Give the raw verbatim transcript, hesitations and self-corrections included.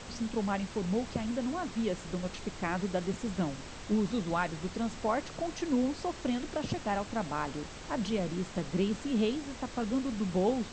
O Sintromar informou que ainda não havia sido notificado da decisão. Os usuários do transporte continuam sofrendo para chegar ao trabalho. A diarista Grace Reis está pagando do bolso